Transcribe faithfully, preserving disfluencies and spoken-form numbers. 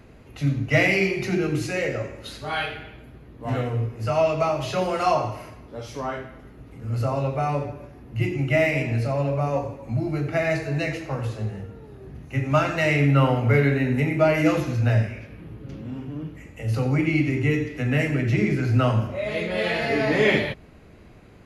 to gain to themselves. Right. Right. You know, it's all about showing off. That's right. You know, it's all about getting gain. It's all about moving past the next person and getting my name known better than anybody else's name. Mm-hmm. And so we need to get the name of Jesus known. Amen. Amen.